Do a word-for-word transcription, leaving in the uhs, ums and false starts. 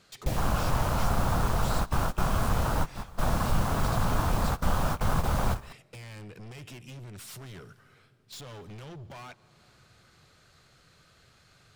and make it even freer. So no bot